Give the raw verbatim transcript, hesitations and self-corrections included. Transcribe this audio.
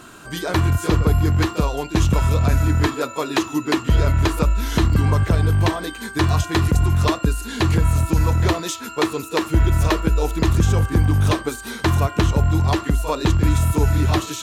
Wie ein Blitz, bei Gewitter und ich koche ein wie Billard, weil ich cool bin wie ein Blizzard. Nur mal keine Panik, den Arschweg kriegst du gratis. Kennst es so noch gar nicht, weil sonst dafür gezahlt wird auf dem Tisch, auf dem du grad bist. Frag dich, ob du abgibst, weil ich nicht so wie Haschisch